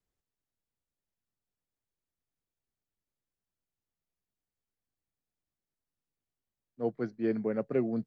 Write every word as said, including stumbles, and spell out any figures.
No, pues bien, buena pregunta.